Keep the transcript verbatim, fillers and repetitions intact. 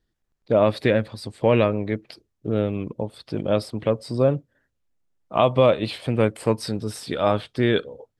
der AfD einfach so Vorlagen gibt, ähm, auf dem ersten Platz zu sein. Aber ich finde halt trotzdem, dass die AfD